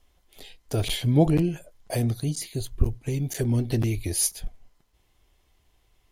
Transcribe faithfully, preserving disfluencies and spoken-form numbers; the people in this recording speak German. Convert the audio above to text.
dass Schmuggel ein riesiges Problem für Montenegist.